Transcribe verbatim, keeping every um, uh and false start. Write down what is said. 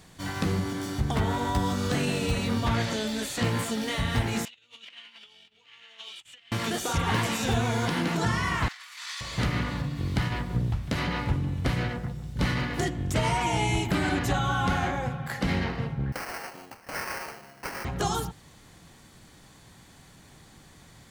Only Martha and the Cincinnati's the skies turn black. The day grew dark. Those